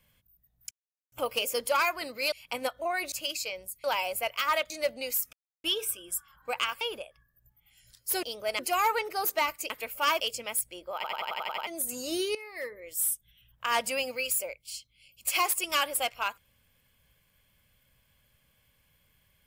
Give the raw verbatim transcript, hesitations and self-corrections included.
Okay, so Darwin really, and the originations realized that adaptation of new species were activated. So England, Darwin goes back to after five H M S Beagle, years uh, doing research, testing out his hypothesis.